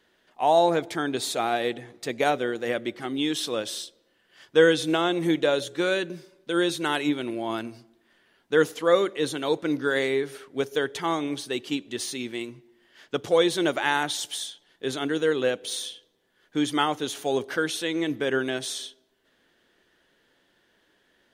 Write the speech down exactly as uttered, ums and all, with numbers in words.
All have turned aside. Together they have become useless. There is none who does good. There is not even one. Their throat is an open grave. With their tongues they keep deceiving. The poison of asps is under their lips, whose mouth is full of cursing and bitterness.